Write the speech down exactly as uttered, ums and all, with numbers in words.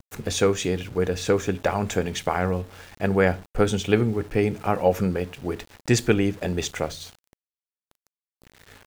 associated with a social downturning spiral, and where persons living with pain are often met with disbelief and mistrust.